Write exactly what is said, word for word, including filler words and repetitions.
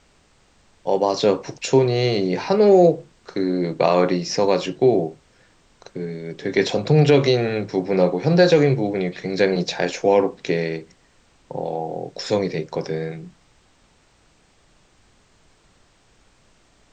어, 맞아. 북촌이 한옥 그 마을이 있어가지고 그 되게 전통적인 부분하고 현대적인 부분이 굉장히 잘 조화롭게 어, 구성이 돼 있거든.